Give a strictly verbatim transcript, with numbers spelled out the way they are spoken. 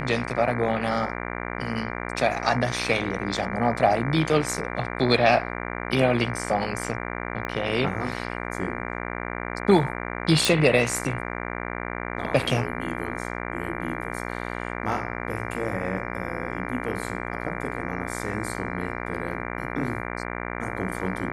Gente paragona, mhmm, cioè ha da scegliere diciamo, no, tra i Beatles oppure i Rolling Stones, okay? Ah-ah, sì. Tu chi sceglieresti? No, io i Perché? Beatles, io i Beatles. Ma perché eh, i Beatles, a parte che non ha senso mettere a confronto i